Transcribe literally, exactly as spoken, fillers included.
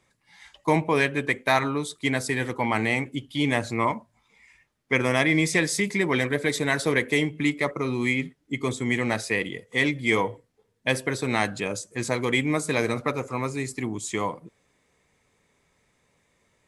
con poder detectar-los, quines sèries recomanem i quines no. Per donar inici al cicle, volem reflexionar sobre què implica produir i consumir una sèrie, el guió, els personatges, els algoritmes de les grans plataformes de distribució,